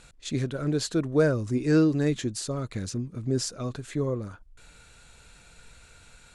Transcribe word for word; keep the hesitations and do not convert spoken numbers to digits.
She had understood well the ill-natured sarcasm of Miss Altifiorla.